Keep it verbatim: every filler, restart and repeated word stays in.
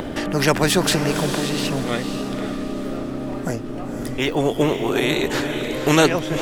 Donc j'ai l'impression que c'est mes compositions. Ouais. Ouais. Et on, on, et on a...